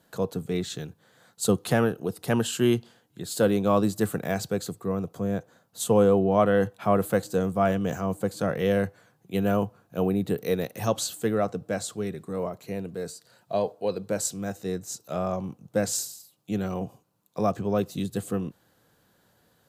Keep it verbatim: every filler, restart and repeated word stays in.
cultivation. So chem- with chemistry, you're studying all these different aspects of growing the plant, soil, water, how it affects the environment, how it affects our air, you know, and we need to, and it helps figure out the best way to grow our cannabis, uh, or the best methods, um, best, you know, a lot of people like to use different